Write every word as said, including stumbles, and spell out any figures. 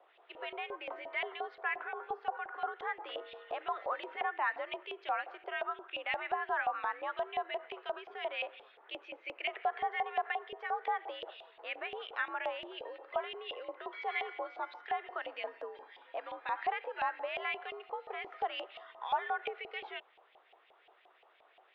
independent digital news platform को support करुथांती एवं ओडिशार राजनीति चलचित्र एवं क्रीड़ा विभागर मान्यगण्य व्यक्ति विषय रे किछि सीक्रेट कथा जानिबा पई कि चाहुथांती एबे ही हमर एही उत्कलिनी यूट्यूब चैनल को सब्सक्राइब करि दियंतु एवं पाखरे थिबा बेल आइकन को प्रेस करी ऑल नोटिफिकेशन